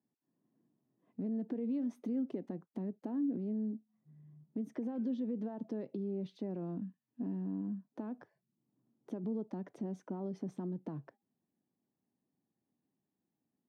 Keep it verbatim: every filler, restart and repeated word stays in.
Він не перевів стрілки, так, так, так. Він, він сказав дуже відверто і щиро, е, так, це було так, це склалося саме так.